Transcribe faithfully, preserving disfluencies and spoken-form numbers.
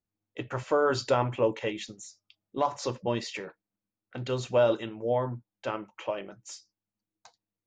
It prefers damp locations, lots of moisture, and does well in warm, damp climates.